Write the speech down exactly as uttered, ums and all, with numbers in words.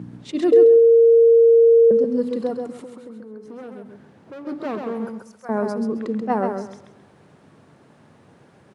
She took it and then lifted up the forefinger of the other, while the dog wrinkled his brows and looked embarrassed.